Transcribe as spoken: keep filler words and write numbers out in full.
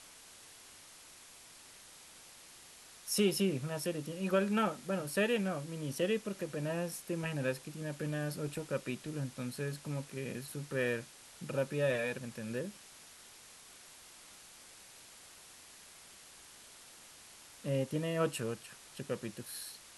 Sí, sí, una serie. Tiene- igual no, bueno, serie no, miniserie porque apenas te imaginarás que tiene apenas ocho capítulos, entonces como que es súper rápida de ver, ¿me entendés? Eh, tiene ocho, ocho, ocho capítulos.